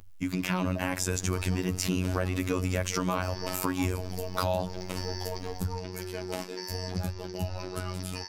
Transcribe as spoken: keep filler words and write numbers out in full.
You can count on access to a committed team ready to go the extra mile for you. Call